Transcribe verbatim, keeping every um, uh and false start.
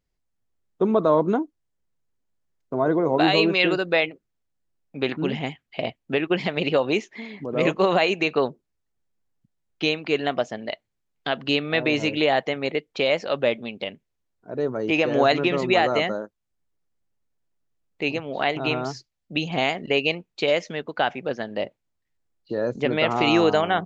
तुम बताओ अपना, तुम्हारी कोई हॉबीज भाई हॉबीज मेरे को तो बैड बिल्कुल हम्म। है है बिल्कुल है मेरी हॉबीज। मेरे बताओ। को भाई देखो, गेम खेलना पसंद है। अब गेम में हाय हाय। बेसिकली आते हैं मेरे चेस और बैडमिंटन। अरे भाई ठीक है, चेस मोबाइल में गेम्स तो भी मजा आते हैं। आता है। ठीक है, मोबाइल हाँ गेम्स हाँ। भी हैं, लेकिन चेस मेरे को काफी पसंद है। चेस जब में तो मैं फ्री होता हूँ ना। हाँ।